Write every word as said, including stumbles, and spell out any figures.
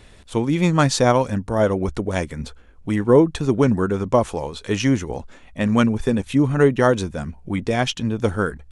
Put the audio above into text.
So leaving my saddle and bridle with the wagons, we rode to the windward of the buffaloes, as usual, and when within a few hundred yards of them, we dashed into the herd.